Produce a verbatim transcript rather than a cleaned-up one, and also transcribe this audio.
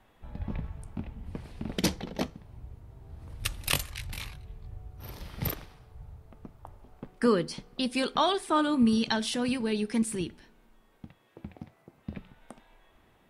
Good. If you'll all follow me, I'll show you where you can sleep.